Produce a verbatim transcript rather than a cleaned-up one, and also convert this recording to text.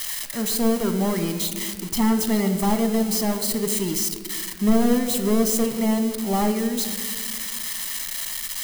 or sold or mortgaged, the townsmen invited themselves to the feast. Millers, real estate men, lawyers,